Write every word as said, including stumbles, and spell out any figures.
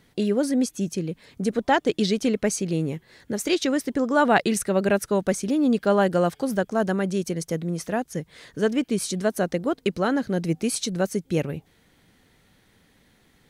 и его заместители, депутаты и жители поселения. На встрече выступил глава Ильского городского поселения Николай Головко с докладом о деятельности администрации за две тысячи двадцатый год и планах на две тысячи двадцать первый.